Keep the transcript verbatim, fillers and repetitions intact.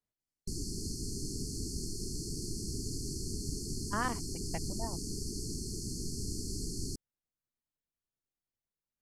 Ah, espectacular.